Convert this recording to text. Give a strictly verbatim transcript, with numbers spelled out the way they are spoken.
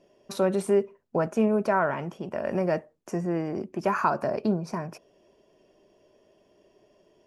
说，就是我进入交友软体的那个，就是比较好的印象。